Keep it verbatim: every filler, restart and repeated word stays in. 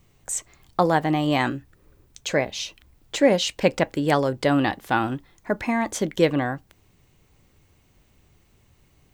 eleven a.m. Trish. Trish picked up the yellow donut phone her parents had given her